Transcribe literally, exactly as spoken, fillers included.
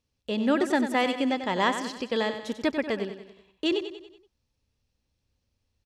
എന്നോട് സംസാരിക്കുന്ന കലാസൃഷ്ടികളാൽ ചുറ്റപ്പെട്ടതിൽ എനിക്ക്